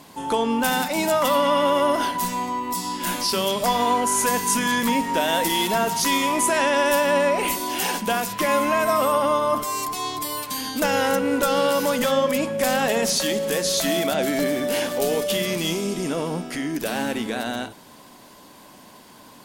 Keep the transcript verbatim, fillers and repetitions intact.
こんな色小説みたいな人生だけれど何度も読み返してしまうお気に入りのくだりが